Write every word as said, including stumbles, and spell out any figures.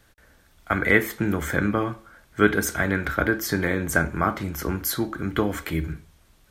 Am elften November wird es einen traditionellen Sankt-Martins-Umzug im Dorf geben.